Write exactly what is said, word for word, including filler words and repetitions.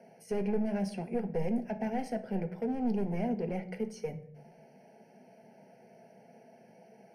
Ces agglomérations urbaines apparaissent après le premier millénaire de l'ère chrétienne.